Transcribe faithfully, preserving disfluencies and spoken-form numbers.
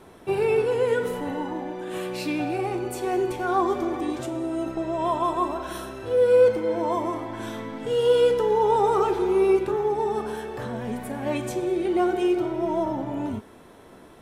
音符是眼前跳动的烛火，一朵一朵一朵开在寂寥的冬。